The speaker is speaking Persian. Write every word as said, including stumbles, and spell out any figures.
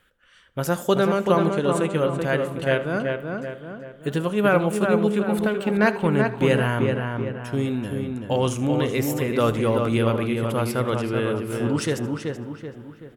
مثلا خود من تو همون کلاسایی که برام تعریف می‌کردن اتفاقی برام افتاد بود که گفتم که نکنه برم تو این آزمون استعدادیابیه و بگه که تو اصلا راجع به فروش